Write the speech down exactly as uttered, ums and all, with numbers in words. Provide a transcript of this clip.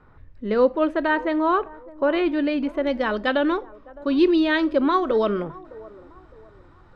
Léopold Sédar Senghor horeejo leydi Sénégal gaɗano ko yimiyanke mawɗo wonno